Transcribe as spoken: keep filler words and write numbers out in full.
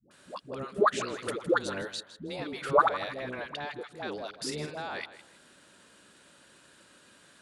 But unfortunately for the prisoners, the Ambi Pariah had an attack of catalepsy and died.